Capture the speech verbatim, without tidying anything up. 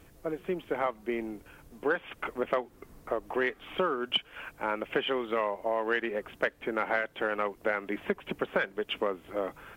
Well, it seems to have been brisk without a great surge, and officials are already expecting a higher turnout than the sixty percent, which was uh,